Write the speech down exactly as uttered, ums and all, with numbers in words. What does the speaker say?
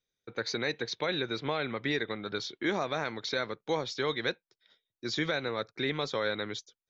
Võetakse näiteks paljudes maailma piirkondades üha vähemaks jäävat puhast joogivett ja süvenevat kliima soojenemist.